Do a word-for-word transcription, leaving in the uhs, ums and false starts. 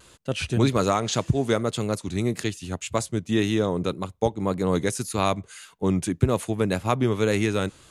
Das stimmt. Muss ich mal sagen, Chapeau, wir haben das schon ganz gut hingekriegt. Ich habe Spaß mit dir hier und das macht Bock, immer neue Gäste zu haben. Und ich bin auch froh, wenn der Fabi mal wieder hier sein